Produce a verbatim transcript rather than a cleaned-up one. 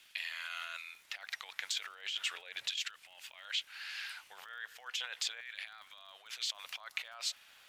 and tactical considerations related to strip mall fires. We're very fortunate today to have uh, with us on the podcast